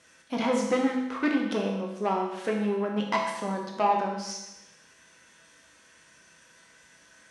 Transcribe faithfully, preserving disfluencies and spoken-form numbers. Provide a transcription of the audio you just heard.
It has been a pretty game of love for you and the excellent Baldos.